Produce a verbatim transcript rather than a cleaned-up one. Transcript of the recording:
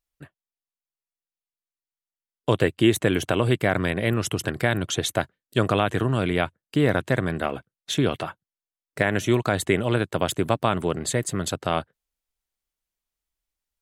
Ote kiistellystä lohikäärmeen ennustusten käännöksestä, jonka laati runoilija Kiera Termendal, Siota. Käännös julkaistiin oletettavasti vapaan vuoden seitsemänsataa